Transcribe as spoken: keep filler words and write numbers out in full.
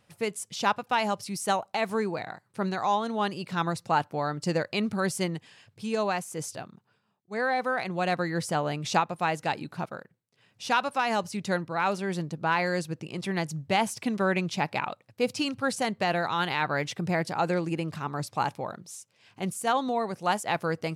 Fits, Shopify helps you sell everywhere, from their all-in-one e-commerce platform to their in-person P O S system. Wherever and whatever you're selling, Shopify's got you covered. Shopify helps you turn browsers into buyers with the internet's best converting checkout, fifteen percent better on average compared to other leading commerce platforms. And sell more with less effort thanks